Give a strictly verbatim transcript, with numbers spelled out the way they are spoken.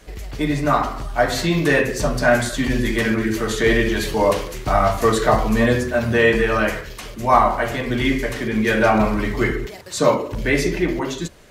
It is not. I've seen that sometimes students, they get really frustrated just for uh, first couple minutes, and they, they're like, wow, I can't believe I couldn't get that one really quick. So basically watch this